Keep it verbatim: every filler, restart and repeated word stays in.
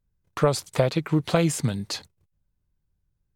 Prosthetic replacement.